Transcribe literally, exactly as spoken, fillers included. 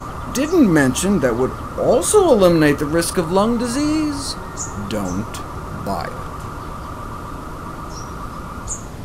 didn't mention that would also eliminate the risk of lung disease? Don't buy it.